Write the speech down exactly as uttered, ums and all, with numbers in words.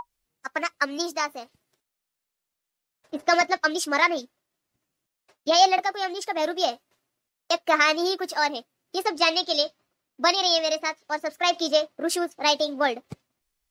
अपना अमनीश दास है। इसका मतलब अमनीश मरा नहीं, या ये लड़का कोई अमनीश का बहरूपी है, एक कहानी ही कुछ और है। ये सब जानने के लिए बने रहिए मेरे साथ और सब्सक्राइब कीजिए ऋषुज राइटिंग वर्ल्ड।